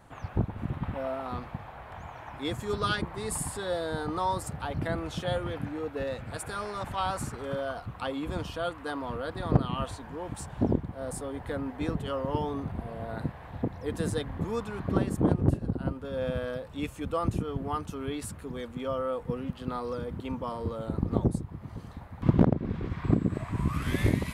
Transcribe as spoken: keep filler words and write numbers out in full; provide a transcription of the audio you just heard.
Uh, if you like this uh, nose, I can share with you the S T L files. Uh, I even shared them already on the R C groups, uh, so you can build your own. Uh, it is a good replacement, and uh, if you don't uh, want to risk with your original uh, gimbal uh, nose.